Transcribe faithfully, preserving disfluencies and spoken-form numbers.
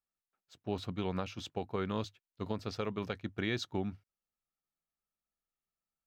spôsobilo našu spokojnosť. Dokonca sa robil taký prieskum,